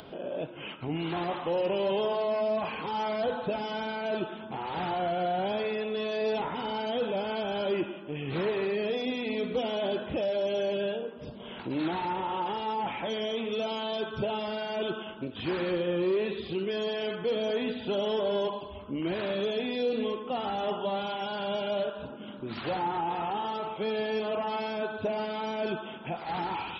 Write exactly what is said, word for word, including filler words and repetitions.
مطروحة العين عليه بكت ناحلة الجسم بسوق من قضت زافرة الأحشاء